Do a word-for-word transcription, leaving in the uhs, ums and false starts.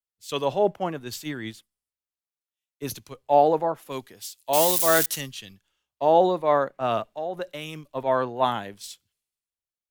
So the whole point of this series is to put all of our focus, all of our attention, all of our, uh, all the aim of our lives